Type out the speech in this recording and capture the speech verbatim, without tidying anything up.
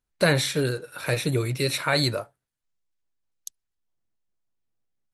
但是还是有一些差异的。